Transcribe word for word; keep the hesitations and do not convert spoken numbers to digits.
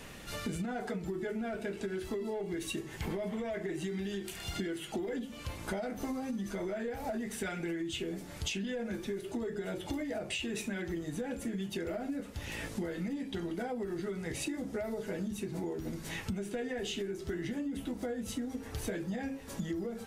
Знаком губернатора Тверской области во благо земли Тверской Карпова Николая Александровича, члена Тверской городской общественной организации ветеранов войны, труда, вооруженных сил, правоохранительных органов. Настоящее распоряжение вступает в силу со дня его